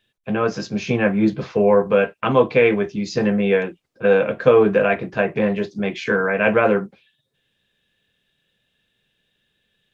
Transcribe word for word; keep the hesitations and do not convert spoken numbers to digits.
I know it's this machine I've used before, but I'm okay with you sending me a, a, a code that I can type in just to make sure, right? I'd rather